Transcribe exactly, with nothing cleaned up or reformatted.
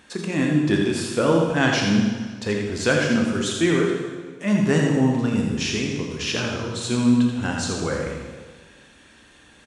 Again did this fell passion take possession of her spirit, and then only in the shape of a shadow soon to pass away.